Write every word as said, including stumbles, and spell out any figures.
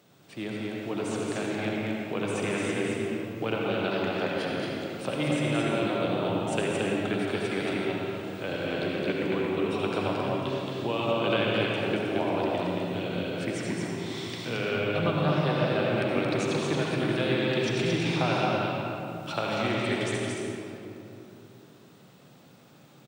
سياسي ولا السكاني ولا السياسي ولا المناخ الخارجي، فأي سيناريو من هذا النوع سيكلف كثيرا للدول الأخرى كما قلت، ولا يمكن تطبيقه عمليا في سويسرا. أما من الناحية الإعلامية فاستخدمت في البداية لتشكيل حالة خارجية في